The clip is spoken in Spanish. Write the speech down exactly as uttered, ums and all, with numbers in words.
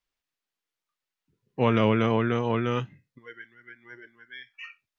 Hola, hola, hola, hola. Nueve, nueve, nueve, nueve.